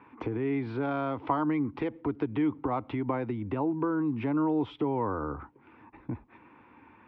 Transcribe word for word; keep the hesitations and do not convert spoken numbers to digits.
Today's uh, farming tip with the Duke brought to you by the Delburn General Store.